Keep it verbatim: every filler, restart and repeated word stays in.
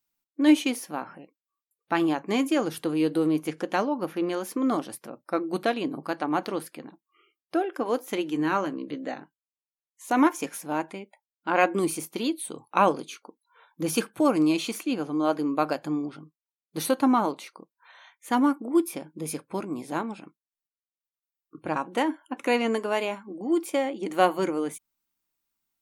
но еще и свахой. Понятное дело, что в ее доме этих каталогов имелось множество, как гуталина у кота Матроскина. Только вот с оригиналами беда. Сама всех сватает, а родную сестрицу, Аллочку, до сих пор не осчастливила молодым богатым мужем. Да что там Аллочку? Сама Гутя до сих пор не замужем. Правда, откровенно говоря, Гутя едва вырвалась